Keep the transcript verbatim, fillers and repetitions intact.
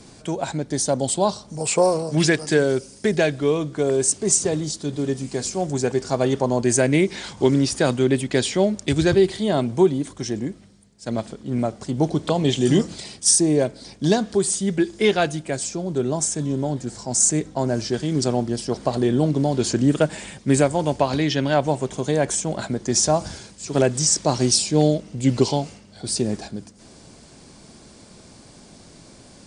Ahmed Tessa, bonsoir. Bonsoir. Vous êtes pédagogue, spécialiste de l'éducation. Vous avez travaillé pendant des années au ministère de l'Éducation et vous avez écrit un beau livre que j'ai lu. Ça m'a, il m'a pris beaucoup de temps, mais je l'ai lu. C'est l'impossible éradication de l'enseignement du français en Algérie. Nous allons bien sûr parler longuement de ce livre. Mais avant d'en parler, j'aimerais avoir votre réaction, Ahmed Tessa, sur la disparition du grand Hussein Ahmed.